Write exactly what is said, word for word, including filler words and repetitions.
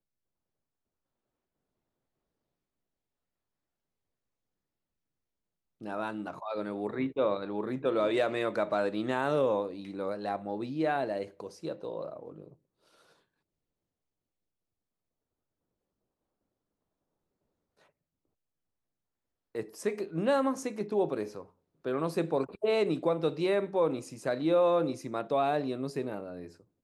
Una banda jugaba con el burrito, el burrito lo había medio que apadrinado y lo- la movía, la descosía toda, boludo. Eh, sé que, nada más sé que estuvo preso, pero no sé por qué, ni cuánto tiempo, ni si salió, ni si mató a alguien, no sé nada de eso.